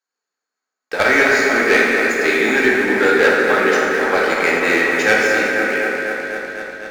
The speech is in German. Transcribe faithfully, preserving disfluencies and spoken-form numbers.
Darius Rüdeck ist der jüngere Bruder der polnischen Torwartlegende Jerzy Rüdeck.